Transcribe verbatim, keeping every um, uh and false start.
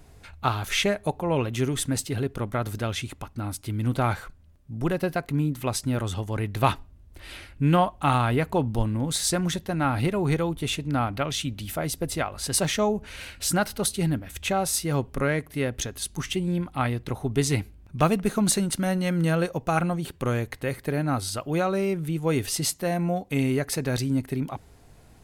A vše okolo Ledgeru jsme stihli probrat v dalších patnácti minutách. Budete tak mít vlastně rozhovory dva. No a jako bonus se můžete na Hero Hero těšit na další DeFi speciál se Sašou, snad to stihneme včas, jeho projekt je před spuštěním a je trochu busy. Bavit bychom se nicméně měli o pár nových projektech, které nás zaujaly, vývoji v systému i jak se daří některým